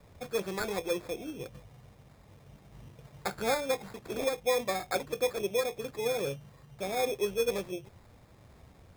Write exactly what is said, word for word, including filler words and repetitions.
Kwa zamani hajaifanyia. Akaanza kufikiria kwamba alikotoka ni bora kuliko wewe. Tayari ulizoza mazingira.